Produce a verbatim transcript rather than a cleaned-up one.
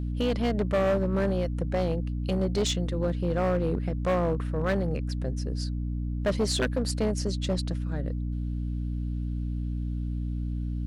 He had had to borrow the money at the bank in addition to what he had already had borrowed for running expenses, but his circumstances justified it.